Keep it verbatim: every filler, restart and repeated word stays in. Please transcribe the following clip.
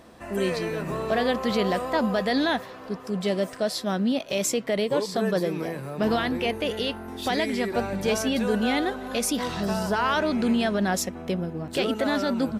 पूरे जीवन में। और अगर तुझे लगता बदलना तो तू जगत का स्वामी है, ऐसे करेगा और सब बदल जाएगा। भगवान कहते एक पलक झपक जैसी ये दुनिया है ना, ऐसी हजारों दुनिया बना सकते हैं भगवान। क्या इतना सा दुख